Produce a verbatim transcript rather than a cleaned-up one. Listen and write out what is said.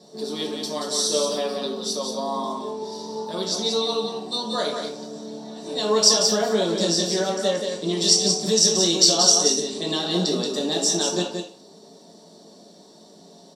Because we have been touring so heavily for so long, and we just need a little little break. I think that works out for everyone, because if you're up there and you're just visibly exhausted and not into it, then that's not good.